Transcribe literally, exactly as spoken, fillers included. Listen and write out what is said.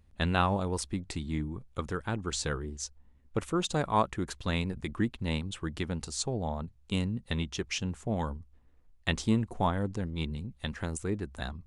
And now I will speak to you of their adversaries. But first I ought to explain that the Greek names were given to Solon in an Egyptian form, and he inquired their meaning and translated them.